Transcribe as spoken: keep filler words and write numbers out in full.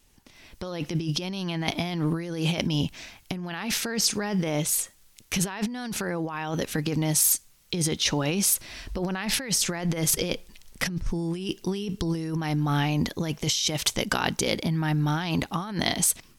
but like the beginning and the end really hit me. And when I first read this, because I've known for a while that forgiveness is a choice, but when I first read this, it completely blew my mind, like the shift that God did in my mind on this.